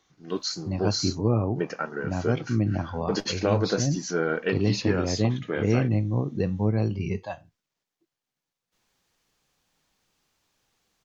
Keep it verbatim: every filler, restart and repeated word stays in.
nutzen muss mit Unreal fünf. Und ich glaube, dass diese Nvidia-Software sein